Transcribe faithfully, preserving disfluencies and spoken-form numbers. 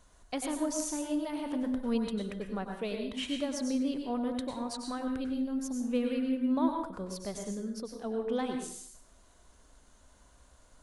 As I was saying, I have an appointment with my friend. She does me the honor to ask my opinion on some very remarkable specimens of old lace.